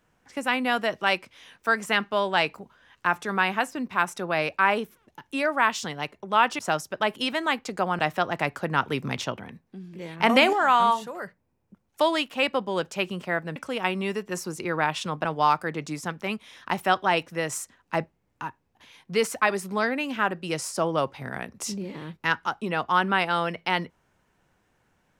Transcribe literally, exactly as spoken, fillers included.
Because I know that, like, for example, like after my husband passed away, I irrationally, like logic selves, but like even like to go on, I felt like I could not leave my children. Yeah. And oh, they yeah, were all I'm sure. fully capable of taking care of them. I knew that this was irrational, but a walk or to do something, I felt like this, I, I this, I was learning how to be a solo parent, yeah. uh, you know, on my own. And